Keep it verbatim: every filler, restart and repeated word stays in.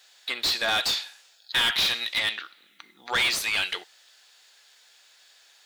into that action and raise the underwear.